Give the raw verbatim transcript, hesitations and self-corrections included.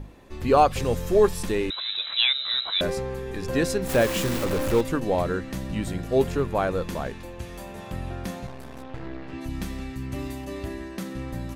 The optional fourth stage is disinfection of the filtered water using ultraviolet light.